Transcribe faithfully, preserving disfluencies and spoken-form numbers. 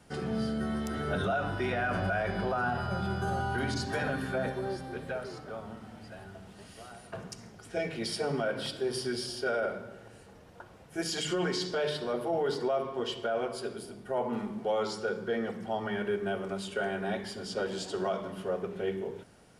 I love the outback life through spinifex, the dust storms and the fire. Thank you so much. This is uh, this is really special. I've always loved bush ballads. It was the problem was that being a Pommy, I didn't have an Australian accent, so I used to write them for other people.